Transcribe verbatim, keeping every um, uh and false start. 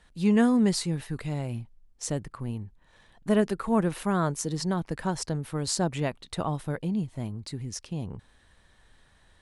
"You know, Monsieur Fouquet," said the Queen, "that at the court of France it is not the custom for a subject to offer anything to his king."